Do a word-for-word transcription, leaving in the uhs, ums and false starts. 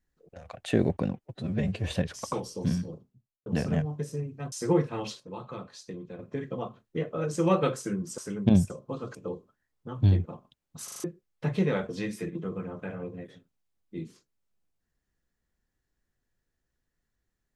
なんか中国のことを勉強したりとか。そうそうそう。うん、でもそれも別になんかすごい楽しくてワクワクしてみたいなっていうか、まあ、いや、それワクワクするんですするんですよ。ワクワクと、なんていうか、うん、それだけではやっぱ人生でいろいろ与えられないっていう。